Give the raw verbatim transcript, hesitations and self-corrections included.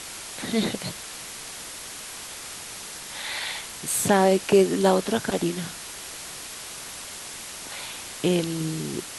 ¿Sabe qué es la otra, Karina? El,